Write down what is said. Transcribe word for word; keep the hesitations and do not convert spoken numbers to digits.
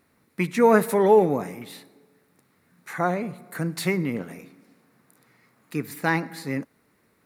Be joyful always. Pray continually. Give thanks in